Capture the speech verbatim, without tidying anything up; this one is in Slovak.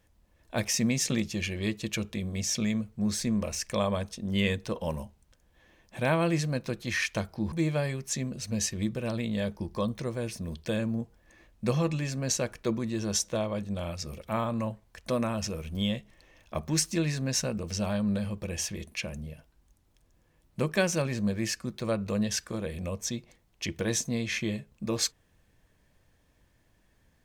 Ak si myslíte, že viete, čo tým myslím, musím vás sklamať, nie je to ono. Hrávali sme totiž takú, bývajúcim sme si vybrali nejakú kontroverznú tému, dohodli sme sa, kto bude zastávať názor áno, kto názor nie a pustili sme sa do vzájomného presviedčania. Dokázali sme diskutovať do neskorej noci, či presnejšie do